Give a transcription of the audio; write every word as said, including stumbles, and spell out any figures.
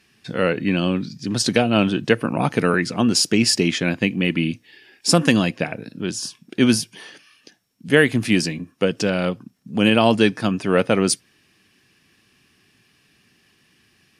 or, you know, he must have gotten on a different rocket, or he's on the space station. I think maybe something like that. It was, it was very confusing, but uh, when it all did come through, I thought it was